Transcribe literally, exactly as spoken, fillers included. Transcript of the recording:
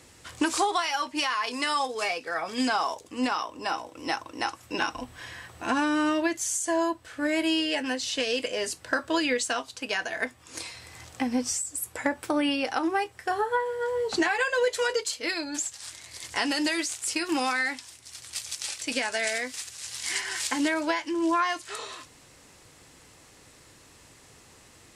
Nicole by O P I. No way, girl. No, no, no, no, no, no. Oh, it's so pretty. And the shade is Purple Yourself Together. And it's just purpley. Oh my gosh. Now I don't know which one to choose. And then there's two more together. And they're Wet n Wild.